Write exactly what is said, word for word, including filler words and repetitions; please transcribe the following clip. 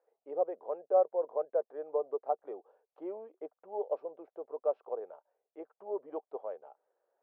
এভাবে ঘন্টার পর ঘন্টা ট্রেন বন্ধ থাকলেও কেউই একটুও অসন্তুষ্ট প্রকাশ করে না, একটুও বিরক্ত হয় না।